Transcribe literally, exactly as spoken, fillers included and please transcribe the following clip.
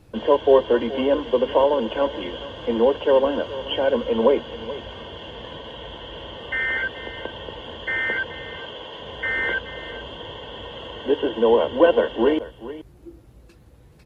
Until four thirty p m for the following counties in North Carolina: Chatham and Wake. This is NOAA weather radar.